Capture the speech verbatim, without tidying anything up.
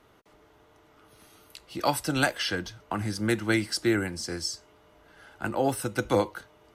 He often lectured on his Midway experiences, and authored the book